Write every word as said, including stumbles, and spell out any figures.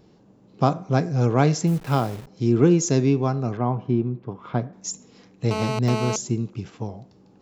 But like a rising tide, he raised everyone around him to heights they had never seen before.